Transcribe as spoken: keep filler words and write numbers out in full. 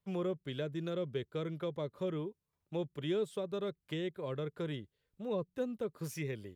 ମୋର ପିଲାଦିନର ବେକର୍‌ଙ୍କ ପାଖରୁ ମୋ ପ୍ରିୟ ସ୍ୱାଦର କେକ୍ ଅର୍ଡର କରି ମୁଁ ଅତ୍ୟନ୍ତ ଖୁସି ହେଲି।